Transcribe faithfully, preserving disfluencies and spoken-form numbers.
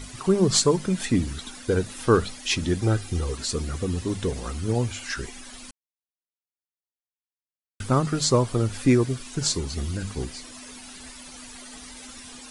The Queen was so confused that at first she did not notice another little door in the orange tree. She found herself in a field of thistles and nettles.